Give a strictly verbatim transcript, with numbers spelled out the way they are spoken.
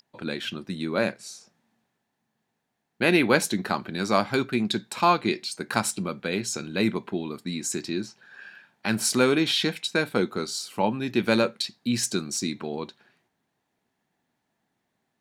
population of the U S. Many Western companies are hoping to target the customer base and labor pool of these cities and slowly shift their focus from the developed eastern seaboard